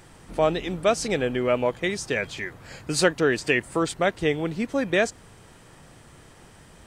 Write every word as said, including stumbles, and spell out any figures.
Fund investing in a new M L K statue. The Secretary of State first met King when he played basketball